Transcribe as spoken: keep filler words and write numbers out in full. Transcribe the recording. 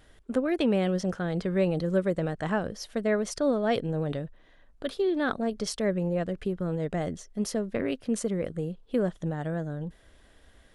The worthy man was inclined to ring and deliver them at the house, for there was still a light in the window, but he did not like disturbing the other people in their beds, and so very considerately he left the matter alone.